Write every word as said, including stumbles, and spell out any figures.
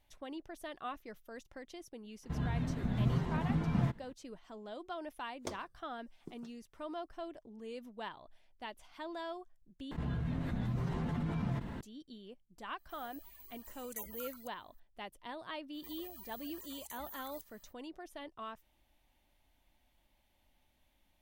twenty percent off your first purchase when you subscribe to any product, go to hello bonafide dot com and use promo code LIVEWELL. That's hello b d e dot com and code LIVEWELL. That's L I V E W E L L for twenty percent off.